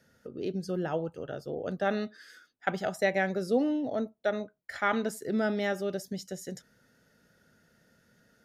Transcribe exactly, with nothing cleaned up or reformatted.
eben so laut oder so. Und dann habe ich auch sehr gern gesungen und dann kam das immer mehr so, dass mich das interessiert.